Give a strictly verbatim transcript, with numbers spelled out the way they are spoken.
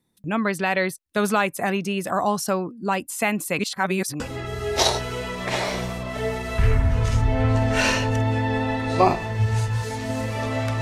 numbers, letters. Those lights, L E Ds, are also light sensing. Wow.